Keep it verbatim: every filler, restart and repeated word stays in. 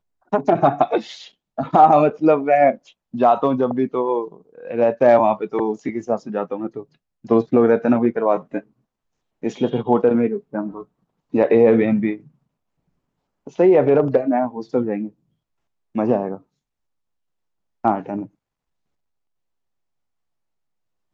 हाँ मतलब मैं जाता हूँ जब भी तो रहता है वहां पे, तो उसी के हिसाब से जाता हूँ मैं तो। दोस्त लोग रहते हैं ना, वही करवा देते हैं। इसलिए फिर होटल में ही रुकते हैं हम लोग, या एयरबीएनबी। सही है, फिर अब डन है, हॉस्टल जाएंगे, मजा आएगा। हाँ डन है।